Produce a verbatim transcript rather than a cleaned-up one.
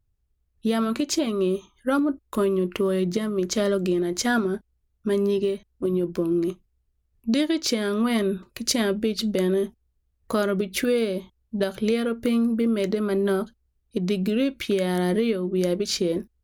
Yamo ki ceng-ngi romo konyo twoyo jami calo gin acama ma nyige onyo bongi. Diki ceng angwen ki ceng abic bene kono bene cwer dok lyero piny bimede manok i digri pyera aryo wiye abicel.